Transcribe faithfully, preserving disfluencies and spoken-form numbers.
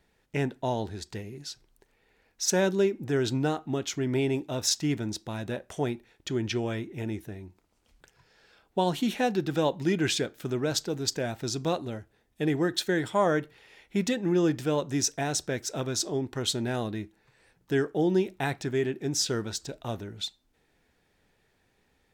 and all his days. Sadly, there is not much remaining of Stevens by that point to enjoy anything. While he had to develop leadership for the rest of the staff as a butler, and he works very hard, he didn't really develop these aspects of his own personality. They're only activated in service to others.